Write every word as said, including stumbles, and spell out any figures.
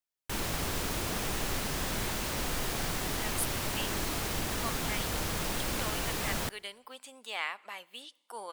Hôm nay, chúng tôi hân hạnh gửi đến quý thính giả bài viết của